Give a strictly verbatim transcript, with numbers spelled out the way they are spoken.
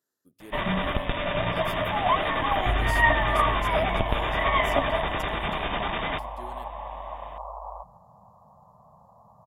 we get it. Have some fun. Hopefully this, this works out as well as it seems like it's going to. Keep doing it.